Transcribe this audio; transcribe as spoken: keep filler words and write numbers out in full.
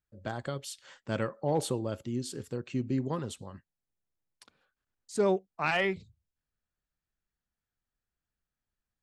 backups that are also lefties if their Q B one is one. So I,